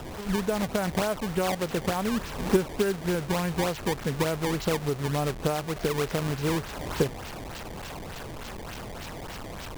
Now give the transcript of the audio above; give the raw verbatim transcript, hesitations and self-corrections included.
we've done a fantastic job at the county. This bridge uh, joins us with McGab Bayside with the amount of traffic that we're coming through.